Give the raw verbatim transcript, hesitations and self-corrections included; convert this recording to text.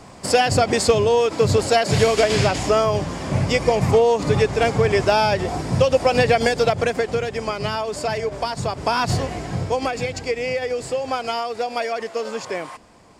Sucesso absoluto, sucesso de organização, de conforto, de tranquilidade. Todo o planejamento da Prefeitura de Manaus saiu passo a passo, como a gente queria, e o Sou Manaus é o maior de todos os tempos.